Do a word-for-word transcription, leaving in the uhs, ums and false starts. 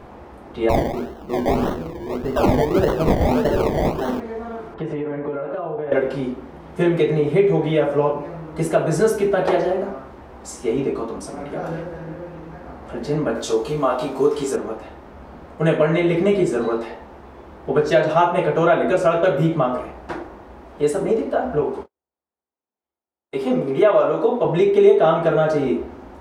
किसी हीरोइन को लड़का हो गया, लड़की, फिल्म कितनी हिट होगी या फ्लॉप, किसका बिजनेस कितना किया जाएगा, बस यही देखो तुम सब मीडिया वाले। पर जिन बच्चों की माँ की गोद की जरूरत है, उन्हें पढ़ने लिखने की जरूरत है, वो बच्चे आज हाथ में कटोरा लेकर सड़क पर भीख मांग रहे हैं। ये सब नहीं दिखता आप लोगों को? देखिए, मीडिया वालों को पब्लिक के लिए काम करना चाहिए,